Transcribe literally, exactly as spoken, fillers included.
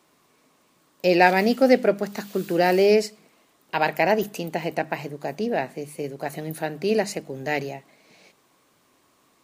El abanico de propuestas culturales abarcará distintas etapas educativas, desde educación infantil a secundaria.